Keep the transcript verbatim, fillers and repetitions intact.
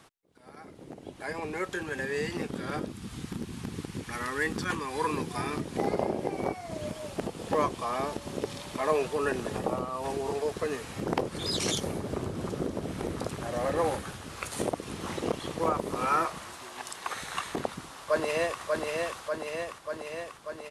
Kaya on notin me leve ni ka. Para rentra ma orno ka. Pro ka. Para on konen me ka on orno ka ni. Para ro. Pro ka. Kanye, kanye, kanye, kanye, kanye.